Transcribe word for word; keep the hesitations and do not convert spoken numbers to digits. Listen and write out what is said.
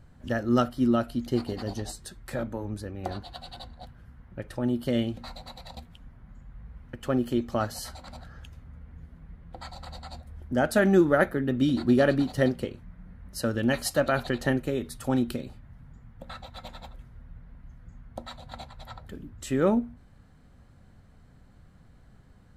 that lucky, lucky ticket that just kabooms at me, man. A twenty K, a twenty K plus. That's our new record to beat. We got to beat ten K. So the next step after ten K, it's twenty K. thirty-two.